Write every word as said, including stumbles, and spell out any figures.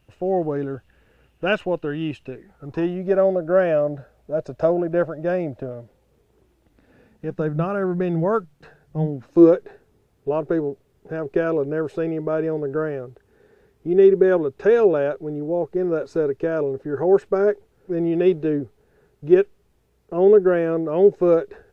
a four-wheeler, that's what they're used to. Until you get on the ground, that's a totally different game to them. If they've not ever been worked on foot, a lot of people have cattle and never seen anybody on the ground. You need to be able to tell that when you walk into that set of cattle. And if you're horseback, then you need to get on the ground, on foot,